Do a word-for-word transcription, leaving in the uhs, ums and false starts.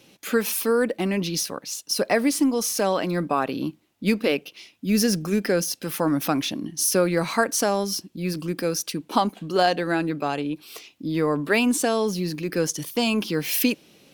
preferred energy source. So every single cell in your body you pick uses glucose to perform a function. So your heart cells use glucose to pump blood around your body. Your brain cells use glucose to think. Your feet